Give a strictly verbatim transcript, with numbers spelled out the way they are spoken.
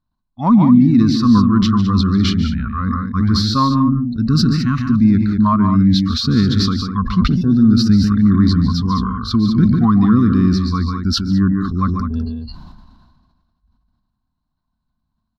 all you need is some original reservation demand, right? Like just some, it doesn't have to be a commodity use per se. It's just like, are people holding this thing for any reason whatsoever? So with Bitcoin, the early days was like this weird collectible.